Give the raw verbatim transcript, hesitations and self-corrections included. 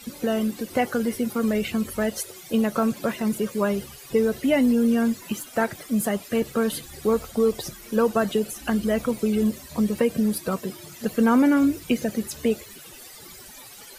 plan to tackle disinformation threats in a comprehensive way. The European Union is stuck inside papers, work groups, low budgets and lack of vision on the fake news topic. The phenomenon is at its peak.